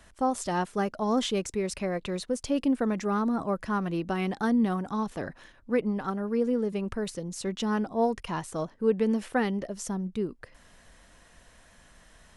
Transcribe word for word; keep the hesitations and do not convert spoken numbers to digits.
Falstaff, like all Shakespeare's characters, was taken from a drama or comedy by an unknown author, written on a really living person, Sir John Oldcastle, who had been the friend of some duke.